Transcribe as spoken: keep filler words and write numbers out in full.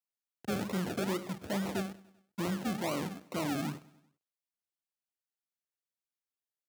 is considered offensive mental violence going.